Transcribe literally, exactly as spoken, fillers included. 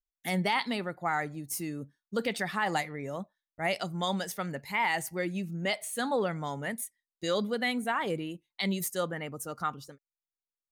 And that may require you to look at your highlight reel, right, of moments from the past where you've met similar moments filled with anxiety and you've still been able to accomplish them.